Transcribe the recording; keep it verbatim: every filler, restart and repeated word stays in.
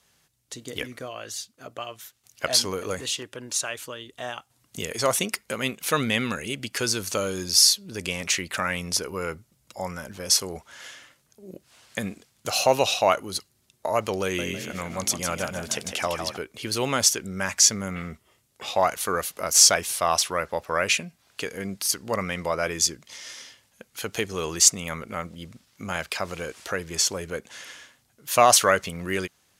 to get yep. you guys above Absolutely. And the ship and safely out. Yeah, so I think, I mean, from memory, because of those, the gantry cranes that were on that vessel, and the hover height was, I believe, believe and once again, I don't know the technicalities, technicality. but he was almost at maximum height for a, a safe fast rope operation. And what I mean by that is, it, for people who are listening, I mean, you may have covered it previously, but fast roping really